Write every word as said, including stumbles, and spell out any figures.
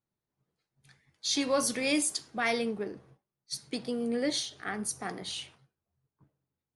She was raised bilingual, speaking English and Spanish.